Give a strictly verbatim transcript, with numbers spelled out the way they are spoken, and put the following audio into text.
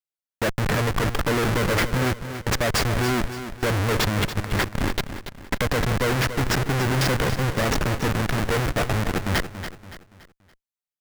Wir hatten keine Kontrolle über das Spiel, es war zu wild, wir haben heute nicht mitgespielt. Statt auf den Bauernspitze bin ich aus dem Gaskampf und den Bänden beantworten.